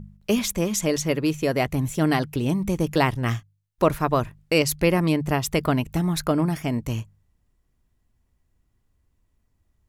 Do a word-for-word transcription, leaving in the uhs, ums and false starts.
Este es el servicio de atención al cliente de Klarna. Por favor, espera mientras te conectamos con un agente.